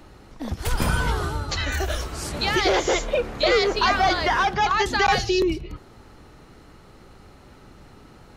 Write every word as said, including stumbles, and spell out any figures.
Yes! Yes, he got I got, one. I got the Dusty!